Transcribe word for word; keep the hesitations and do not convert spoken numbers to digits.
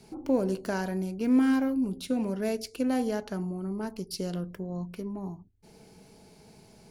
Mapol i kare-ni gimaro mucomo rec ki layata munu ma kicelo two ki moo.